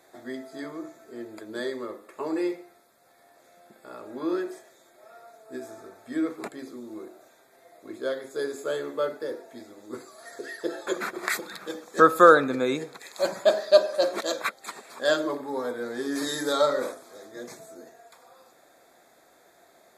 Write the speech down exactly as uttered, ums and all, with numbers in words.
greet you in the name of Tony uh, Woods. This is a beautiful piece of wood. Wish I could say the same about that piece of wood. Referring to me. That's my boy, though. He, he's all right. I got to say.